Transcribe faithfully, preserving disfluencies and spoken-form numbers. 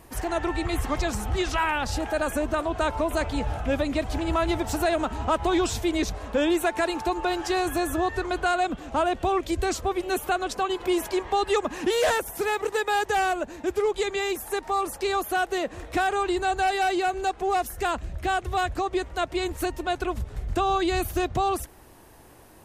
Na drugim miejscu, chociaż zbliża się teraz Danuta Kozak i Węgierki minimalnie wyprzedzają, a to już finisz. Lisa Carrington będzie ze złotym medalem, ale Polki też powinny stanąć na olimpijskim podium. Jest srebrny medal! Drugie miejsce polskiej osady. Karolina Naja i Anna Puławska. K dwa kobiet na pięćset metrów. To jest Polska.